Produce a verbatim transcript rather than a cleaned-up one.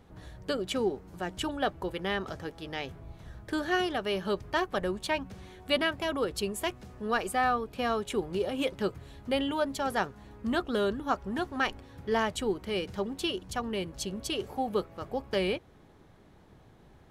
tự chủ và trung lập của Việt Nam ở thời kỳ này. Thứ hai là về hợp tác và đấu tranh. Việt Nam theo đuổi chính sách ngoại giao theo chủ nghĩa hiện thực nên luôn cho rằng nước lớn hoặc nước mạnh là chủ thể thống trị trong nền chính trị khu vực và quốc tế.